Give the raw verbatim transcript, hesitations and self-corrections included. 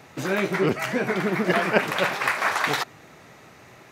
Is er één gebeurd?